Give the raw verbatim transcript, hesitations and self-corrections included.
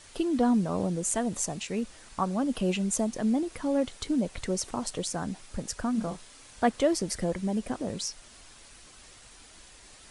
King Domno in the seventh century on one occasion sent a many-colored tunic to his foster son, Prince Congal, like Joseph's coat of many colors.